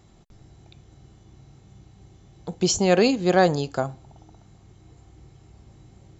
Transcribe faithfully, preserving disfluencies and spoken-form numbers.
песняры вероника